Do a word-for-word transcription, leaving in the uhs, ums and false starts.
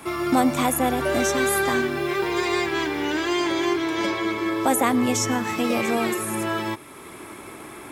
منتظرت نشستم، بازم یه شاخه رز